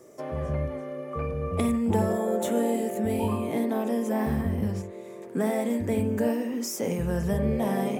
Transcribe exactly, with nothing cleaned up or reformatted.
Indulge with me in our desires. Let it linger, savor the night.